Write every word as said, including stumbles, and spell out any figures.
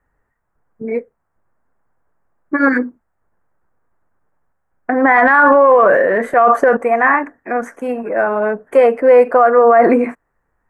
हम्म। मैं ना वो शॉप्स होती है ना उसकी, केक वेक और वो वाली